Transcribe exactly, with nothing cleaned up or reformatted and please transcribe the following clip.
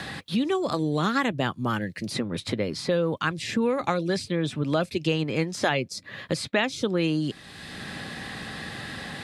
You know a lot about modern consumers today, so I'm sure our listeners would love to gain insights, especially